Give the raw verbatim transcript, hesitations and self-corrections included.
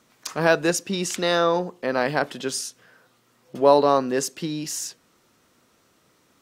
I have this piece now, and I have to just weld on this piece.